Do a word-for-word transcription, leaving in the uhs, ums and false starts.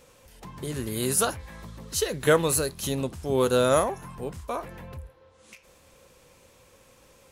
Beleza. Chegamos aqui no porão. Opa.